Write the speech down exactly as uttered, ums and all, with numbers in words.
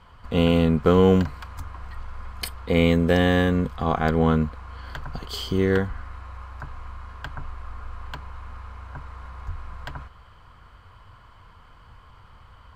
and boom, and then I'll add one like here.